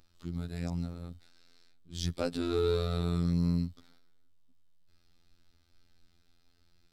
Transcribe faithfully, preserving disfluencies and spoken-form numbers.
plus moderne. J'ai pas de...